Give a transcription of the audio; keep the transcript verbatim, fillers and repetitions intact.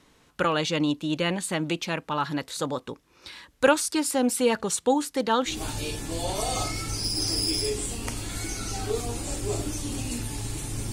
Proležený týden jsem vyčerpala hned v sobotu. Prostě jsem si jako spousty dalších